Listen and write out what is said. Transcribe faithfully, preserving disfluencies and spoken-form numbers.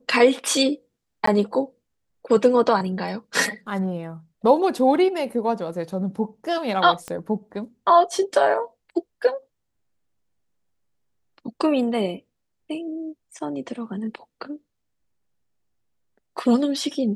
갈치 아니고 고등어도 아닌가요? 아니에요. 너무 조림에 그거 하지 마세요. 저는 볶음이라고 아, 했어요. 볶음. 아, 진짜요? 볶음? 볶음인데 생선이 들어가는 볶음? 그런 음식이